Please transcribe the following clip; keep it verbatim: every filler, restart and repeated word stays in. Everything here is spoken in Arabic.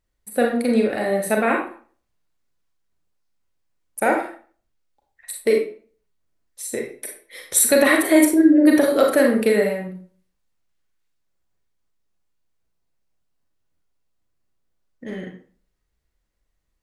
حاسة ممكن يبقى سبعة. صح؟ حسيت. حسيت. بس كنت حاسة هيتم ممكن تاخد أكتر من كده يعني. مم.